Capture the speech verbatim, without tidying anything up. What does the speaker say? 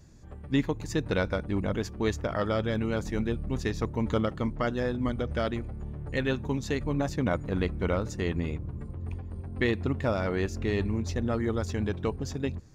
Dijo que se trata de una respuesta a la reanudación del proceso contra la campaña del mandatario en el Consejo Nacional Electoral C N E. Petro, cada vez que denuncian la violación de topes electorales